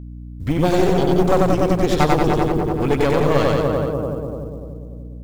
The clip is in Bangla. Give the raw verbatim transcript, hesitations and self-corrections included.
বিবাহের অন্ধকার দিগন্তে স্বাগত বলে কেমন হয়?